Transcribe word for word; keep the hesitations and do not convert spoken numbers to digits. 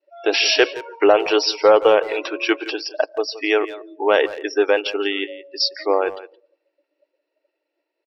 The ship plunges further into Jupiter's atmosphere, where it is eventually destroyed.